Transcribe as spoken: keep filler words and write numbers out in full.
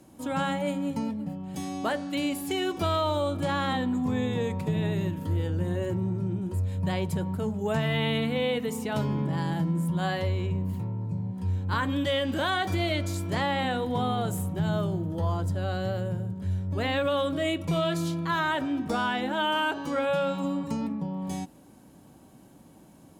But these two bold and wicked villains, they took away this young man's life. And in the ditch there was no water, where only bush and briar grew.